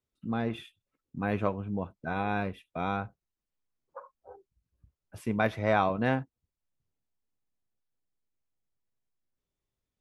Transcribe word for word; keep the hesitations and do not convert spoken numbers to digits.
Mais, mais jogos mortais, pá. Assim, mais real, né?